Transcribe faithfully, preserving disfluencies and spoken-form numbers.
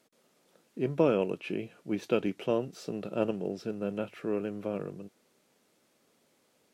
In biology, we study plants and animals in their natural environment.